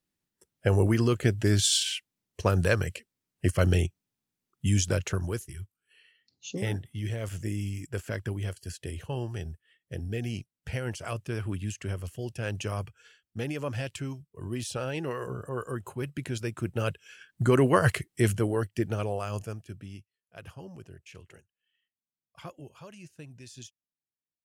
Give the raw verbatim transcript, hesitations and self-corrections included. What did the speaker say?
And when we look at this pandemic, if I may use that term with you, sure. and you have the the fact that we have to stay home, and and many parents out there who used to have a full-time job, many of them had to resign or, or, or quit because they could not go to work if the work did not allow them to be at home with their children. How how do you think this is